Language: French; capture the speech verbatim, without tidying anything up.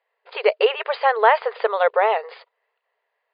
fifty to eighty percent less than similar brands.